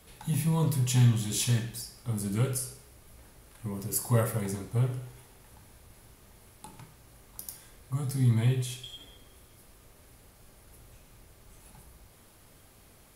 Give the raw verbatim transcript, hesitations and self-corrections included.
If you want to change the shapes of the dots, you want a square for example, go to image,